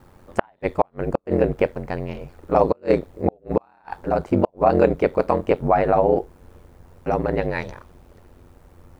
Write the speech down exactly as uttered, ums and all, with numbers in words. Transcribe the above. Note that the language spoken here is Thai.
จ่ายไปก่อนมันก็เป็นเงินเก็บเหมือนกันไงเราก็เลยงงว่าเราที่บอกว่าเงินเก็บก็ต้องเก็บไว้แล้วแล้วมันยังไงอ่ะ